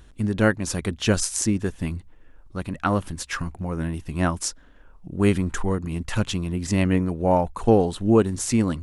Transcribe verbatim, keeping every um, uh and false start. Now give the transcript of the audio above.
In the darkness, I could just see the thing, like an elephant's trunk more than anything else, waving toward me and touching and examining the wall, coals, wood, and ceiling.